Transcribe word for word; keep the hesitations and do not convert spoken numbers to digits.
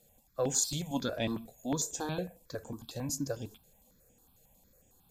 Auf sie wurde ein Großteil der Kompetenzen der Regierung